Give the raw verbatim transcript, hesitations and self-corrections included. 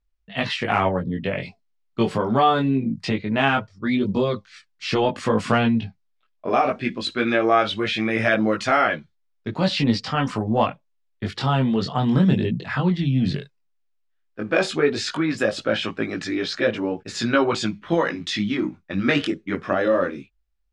an extra hour in your day. Go for a run, take a nap, read a book, show up for a friend. A lot of people spend their lives wishing they had more time. The question is, time for what? If time was unlimited, how would you use it? The best way to squeeze that special thing into your schedule is to know what's important to you and make it your priority.